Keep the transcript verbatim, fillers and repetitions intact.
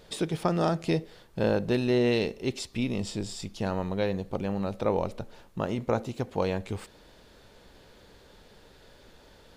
Visto che fanno anche eh, delle experiences, si chiama, magari ne parliamo un'altra volta, ma in pratica puoi anche offrire